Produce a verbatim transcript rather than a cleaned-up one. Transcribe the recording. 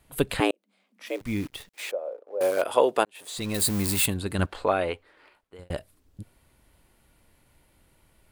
Advocate tribute show where a whole bunch of singers and musicians are going to play their